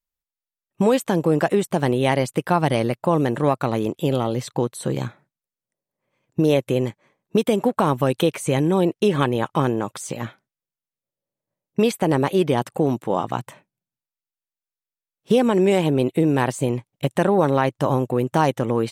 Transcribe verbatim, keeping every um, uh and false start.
Muistan, kuinka ystäväni järjesti kavereille kolmen ruokalajin illalliskutsuja. Mietin, miten kukaan voi keksiä noin ihania annoksia. Mistä nämä ideat kumpuavat? Hieman myöhemmin ymmärsin, että ruoanlaitto on kuin taitoluistelu.